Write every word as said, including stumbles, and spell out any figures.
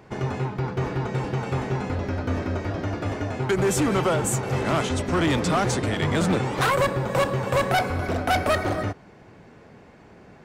In this universe. Gosh, it's pretty intoxicating, isn't it?